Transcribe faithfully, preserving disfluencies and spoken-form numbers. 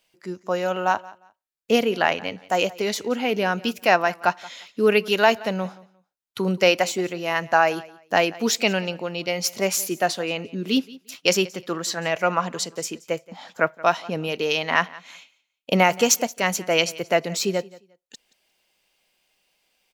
voi olla erilainen. Tai että jos urheilija on pitkään vaikka juurikin laittanut tunteita syrjään tai, tai puskenut niin kuin niiden stressitasojen yli ja sitten tullut sellainen romahdus, että sitten kroppa ja mieli ei enää, enää kestäkään sitä ja sitten täytynyt siitä